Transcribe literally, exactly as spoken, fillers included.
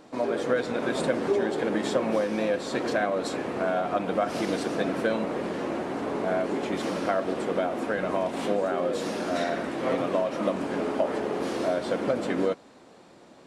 On this resin at this temperature is going to be somewhere near six hours uh, under vacuum as a thin film, uh, which is comparable to about three and a half, four hours uh, in a large lump in a pot. Uh, so plenty of work.